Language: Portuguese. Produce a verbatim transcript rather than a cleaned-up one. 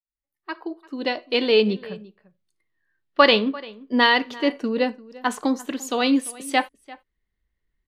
a cultura helênica. Porém, na arquitetura, as construções se